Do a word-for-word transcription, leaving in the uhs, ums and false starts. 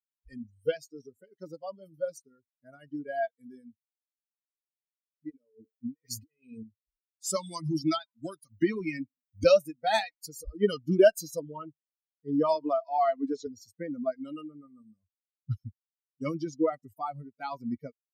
investors or because if I'm an investor and I do that and then, you know, next game, someone who's not worth a billion does it back to, you know, do that to someone and y'all be like, all right, we're just going to suspend them. Like, no, no, no, no, no, no. Don't just go after five hundred thousand because